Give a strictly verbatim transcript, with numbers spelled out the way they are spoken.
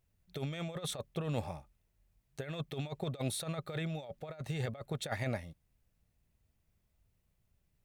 ତୁମେ ମୋର ଶତ୍ରୁ ନୁହଁ, ତେଣୁ ତୁମକୁ ଦଂଶନ କରି ମୁଁ ଅପରାଧୀ ହେବାକୁ ଚାହେଁ ନାହିଁ ।